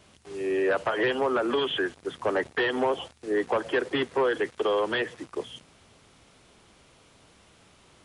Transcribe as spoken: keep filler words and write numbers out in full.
eh, apaguemos las luces, desconectemos eh, cualquier tipo de electrodomésticos.